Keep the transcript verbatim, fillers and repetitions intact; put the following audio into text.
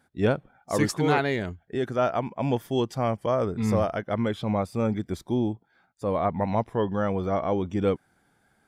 Yep. I six record, to nine a.m. Yeah, because I'm I'm a full time father, mm. so I, I make sure my son get to school. So I, my my program was I, I would get up